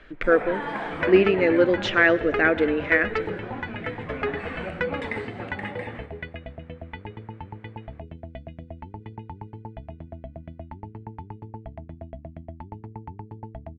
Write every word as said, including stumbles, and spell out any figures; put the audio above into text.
Purple, leading a little child without any hat.